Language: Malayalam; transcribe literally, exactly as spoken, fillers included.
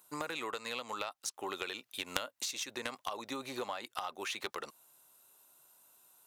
മ്യാൻമറിലുടനീളമുള്ള സ്കൂളുകളിൽ ഇന്ന് ശിശുദിനം ഔദ്യോഗികമായി ആഘോഷിക്കപ്പെടുന്നു.